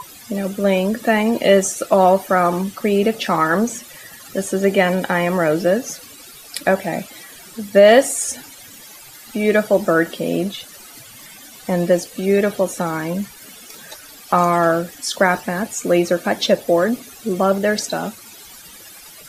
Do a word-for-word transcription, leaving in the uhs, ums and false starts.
you know, bling thing is all from Creative Charms. This is, again, I Am Roses. Okay, this beautiful bird cage and this beautiful sign are Scrap Mats, laser cut chipboard. Love their stuff.